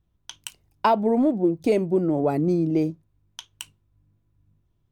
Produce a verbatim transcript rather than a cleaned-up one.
Agbụrụ m bụ nke mbụ n'ụwa niile.